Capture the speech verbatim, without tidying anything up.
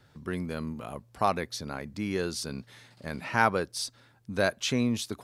bring them uh, products and ideas and, and habits that change the